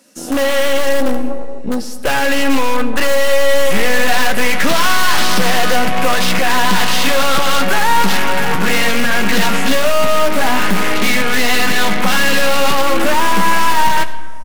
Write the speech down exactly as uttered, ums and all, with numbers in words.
Смены мы стали мудрее. Адекват — это точка отсчета. Время для взлета и время полета.